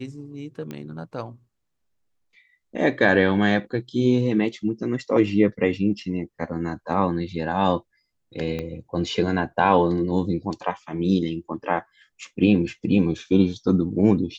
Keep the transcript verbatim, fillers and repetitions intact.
e também no Natal. É, cara, é uma época que remete muita nostalgia pra gente, né, cara? O Natal, no geral, é, quando chega Natal, Ano Novo, encontrar a família, encontrar os primos, primas, filhos de todo mundo,